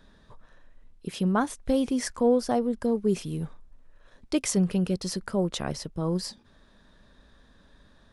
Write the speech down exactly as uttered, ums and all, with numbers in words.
If you must pay these calls, I will go with you. Dixon can get us a coach, I suppose.